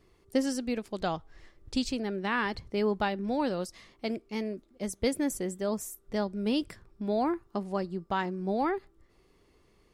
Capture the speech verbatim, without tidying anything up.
This is a beautiful doll. Teaching them that, they will buy more of those. And and as businesses, they'll they'll make more of what you buy more.